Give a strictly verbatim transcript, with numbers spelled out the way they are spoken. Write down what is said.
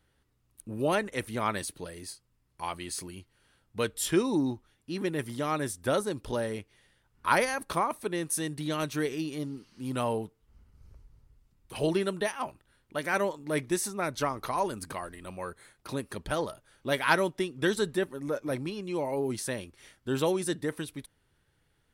One, if Giannis plays, obviously. But two, even if Giannis doesn't play, I have confidence in DeAndre Ayton, you know, holding him down. Like, I don't, like, this is not John Collins guarding him or Clint Capella. Like, I don't think there's a difference. Like, me and you are always saying, there's always a difference between